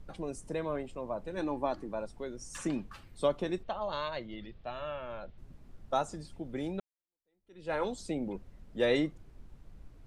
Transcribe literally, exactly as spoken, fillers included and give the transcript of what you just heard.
Batman extremamente novato. Ele é novato em várias coisas? Sim. Só que ele tá lá e ele tá, tá se descobrindo ao mesmo tempo que ele já é um símbolo. E aí,